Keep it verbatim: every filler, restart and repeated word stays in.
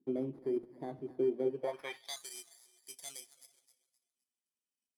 Main Street, Castle Street, Residential property becoming